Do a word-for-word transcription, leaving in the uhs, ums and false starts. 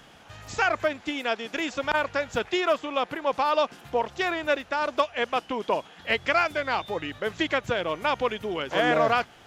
Serpentina di Dries Mertens, tiro sul primo palo, portiere in ritardo e battuto. E grande Napoli, Benfica zero, Napoli due. Ero